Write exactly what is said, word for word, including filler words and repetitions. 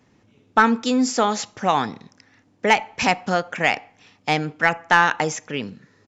Pumpkin Sauce Prawn Black Pepper Crab and prata ice cream